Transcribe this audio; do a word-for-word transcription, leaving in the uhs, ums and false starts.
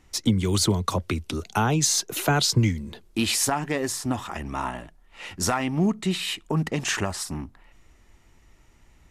Im Josua Kapitel eins, Vers neun. Ich sage es noch einmal, sei mutig und entschlossen.